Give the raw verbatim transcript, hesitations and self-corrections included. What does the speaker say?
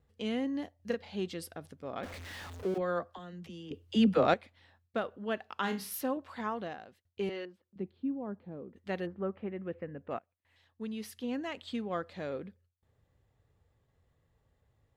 in the pages of the book or on the ebook. But what I'm so proud of is the Q R code that is located within the book. When you scan that Q R code,